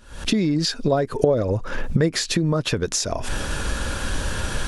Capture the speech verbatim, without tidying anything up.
Cheese, like oil, makes too much of itself.